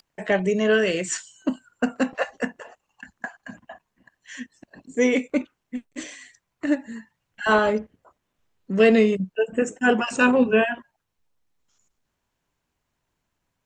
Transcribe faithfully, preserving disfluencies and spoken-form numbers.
sacar dinero de eso. Sí. Ay, bueno, y entonces, ¿cuál vas a jugar?